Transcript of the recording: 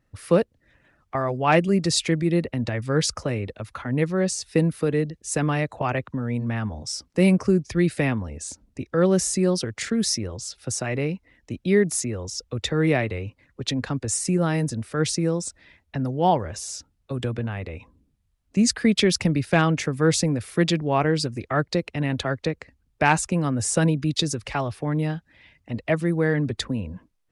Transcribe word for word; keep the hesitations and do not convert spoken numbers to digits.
Foot are a widely distributed and diverse clade of carnivorous, fin-footed, semi-aquatic marine mammals. They include three families: the earless seals or true seals, Phasidae, the eared seals, Otariidae, which encompass sea lions and fur seals, and the walrus, Odobenidae. These creatures can be found traversing the frigid waters of the Arctic and Antarctic, basking on the sunny beaches of California, and everywhere in between.